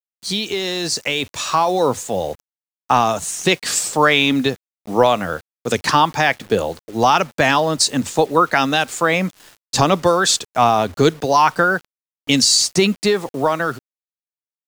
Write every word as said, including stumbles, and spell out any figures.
he is a powerful, uh, thick-framed runner with a compact build. A lot of balance and footwork on that frame. Ton of burst, uh, good blocker, instinctive runner